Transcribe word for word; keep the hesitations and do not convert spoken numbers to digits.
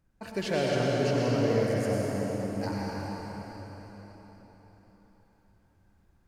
وقت شرجمع شما برای عزیزان. نه